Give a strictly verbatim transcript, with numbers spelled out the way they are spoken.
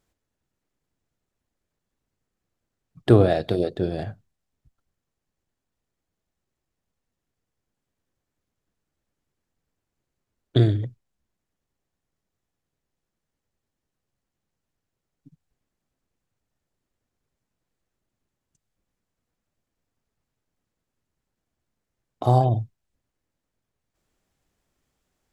对对对，嗯哦